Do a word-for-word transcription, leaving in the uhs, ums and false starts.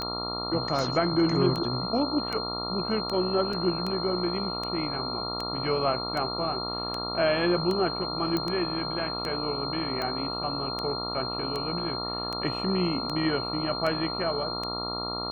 Yok abi ben gözümle bu, bu, tür, bu tür konularda gözümle görmediğim hiçbir şeye inanmam. Videolar falan falan. Ee, bunlar çok manipüle edilebilen şeyler olabilir. Yani insanları korkutan şeyler olabilir. E şimdi biliyorsun yapay zeka var.